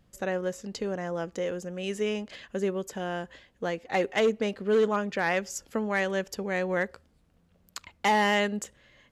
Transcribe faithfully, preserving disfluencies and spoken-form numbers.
that I listened to, and I loved it. It was amazing. I was able to, like, I, I make really long drives from where I live to where I work, and